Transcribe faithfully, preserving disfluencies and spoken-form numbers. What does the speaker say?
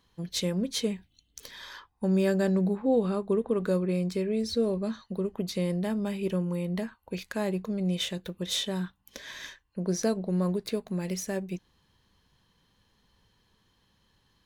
mukyemukye. Omuyaga niguhuha gurikuruga burengye rw'izooba gurikugyenda mayiro mwenda kuhika ahari ikumi n'ishatu buri shaaha. Niguza kuguma gutyo kumara esaha ibiri.